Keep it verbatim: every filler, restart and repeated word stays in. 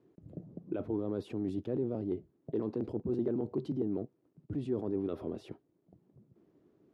La programmation musicale est variée et l'antenne propose également quotidiennement plusieurs rendez-vous d'information.